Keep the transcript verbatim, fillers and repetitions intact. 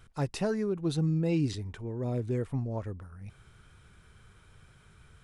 I tell you, it was amazing to arrive there from Waterbury.